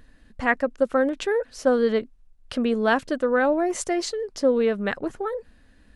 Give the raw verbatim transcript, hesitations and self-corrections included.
pack up the furniture so that it can be left at the railway station till we have met with one?